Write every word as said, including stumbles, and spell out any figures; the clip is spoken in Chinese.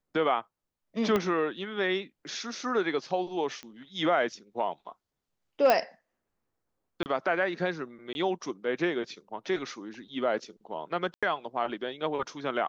对吧？嗯，就是因为诗诗的这个操作属于意外情况嘛，对，对吧？大家一开始没有准备这个情况，这个属于是意外情况。那么这样的话，里边应该会出现两